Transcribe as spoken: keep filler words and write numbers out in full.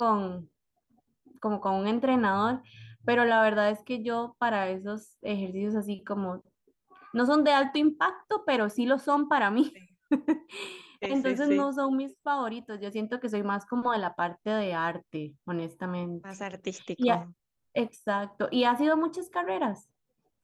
con, como con un entrenador, pero la verdad es que yo para esos ejercicios así como, no son de alto impacto, pero sí lo son para mí. Sí, sí, Entonces no sí. son mis favoritos. Yo siento que soy más como de la parte de arte, honestamente. Más Y ha- artístico. exacto. ¿Y ha sido muchas carreras?